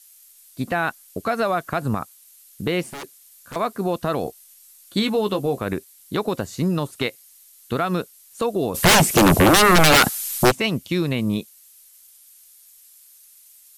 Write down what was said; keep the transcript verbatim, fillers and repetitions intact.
ギター岡澤一馬、ベース川久保太郎、キーボードボーカル横田慎之介、ドラム十郷大輔のごにん組はにせんきゅうねんに